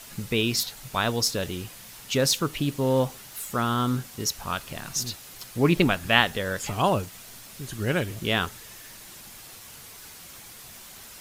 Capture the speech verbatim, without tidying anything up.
based Bible study just for people from this podcast. What do you think about that, Derek? Solid. It's a great idea. Yeah.